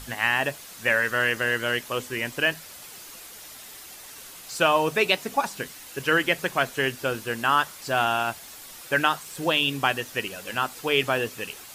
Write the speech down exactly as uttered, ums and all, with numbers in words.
had very, very, very, very close to the incident. So they get sequestered. The jury gets sequestered, so they're not uh, they're not swayed by this video. They're not swayed by this video.